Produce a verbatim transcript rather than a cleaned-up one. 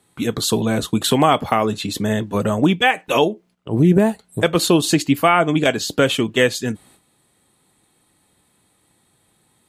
episode last week, so my apologies, man. But um, we back though. Are we back? Episode sixty-five, and we got a special guest in.